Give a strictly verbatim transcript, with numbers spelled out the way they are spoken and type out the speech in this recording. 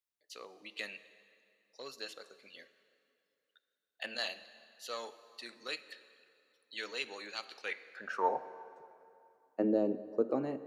So we can close this by clicking here. And then, so to link your label, you have to click Control, and then click on it,